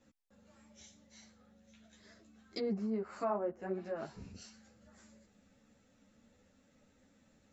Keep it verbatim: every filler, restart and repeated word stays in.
иди хавай тогда